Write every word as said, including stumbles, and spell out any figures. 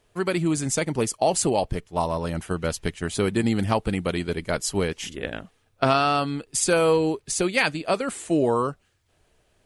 everybody who was in second place also all picked La La Land for Best Picture, so it didn't even help anybody that it got switched. Yeah. Um. So, so yeah, the other four